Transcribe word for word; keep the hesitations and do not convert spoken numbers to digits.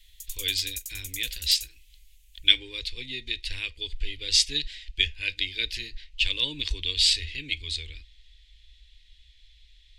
حائز اهمیت هستند. نبوت‌های به تحقق پیوسته به حقیقت کلام خدا صحه می‌گذارند.